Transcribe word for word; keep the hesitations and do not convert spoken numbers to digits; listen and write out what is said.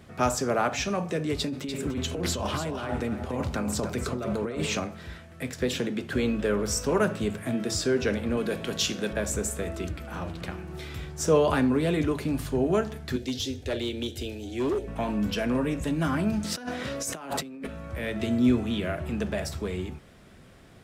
passive eruption of the adjacent teeth, which also highlight the importance of the collaboration, especially between the restorative and the surgeon, in order to achieve the best aesthetic outcome. So I'm really looking forward to digitally meeting you on January the ninth, starting uh, the new year in the best way.